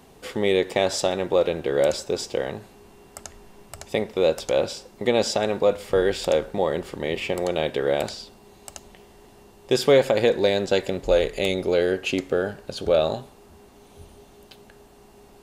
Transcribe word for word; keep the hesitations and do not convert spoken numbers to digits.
For me to cast Sign in Blood and Duress this turn. I think that that's best. I'm going to Sign in Blood first, so I have more information when I Duress. This way if I hit lands I can play Angler cheaper as well.